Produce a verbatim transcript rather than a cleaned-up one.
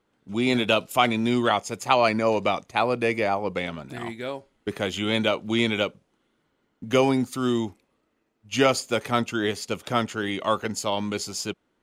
we ended up finding new routes. That's how I know about Talladega, Alabama now. There you go. Because you end up, we ended up going through just the countryest of country, Arkansas, Mississippi,